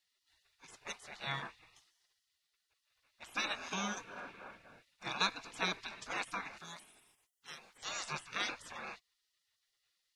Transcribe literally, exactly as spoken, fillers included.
This picture here is set in here. The eleventh chapter, twenty-second verse, and Jesus answered,